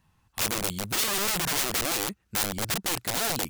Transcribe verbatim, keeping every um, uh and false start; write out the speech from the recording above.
அவருடைய இதயங்கள் நாம் எதிர்பார்க்கவே இல்லை.